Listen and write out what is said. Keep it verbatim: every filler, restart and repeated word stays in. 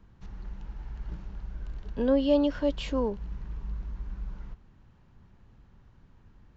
ну я не хочу